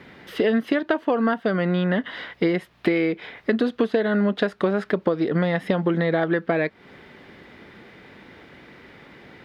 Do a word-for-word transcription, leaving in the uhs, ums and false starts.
en cierta forma femenina, este, entonces pues eran muchas cosas que podía, me hacían vulnerable para